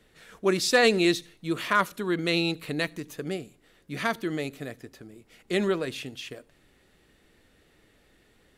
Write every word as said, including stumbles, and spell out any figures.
What he's saying is you have to remain connected to me. You have to remain connected to me in relationship.